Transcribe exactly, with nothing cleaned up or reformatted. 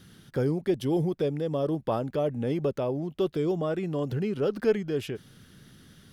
કહ્યું કે જો હું તેમને મારું પાન કાર્ડ નહીં બતાવું, તો તેઓ મારી નોંધણી રદ કરી દેશે.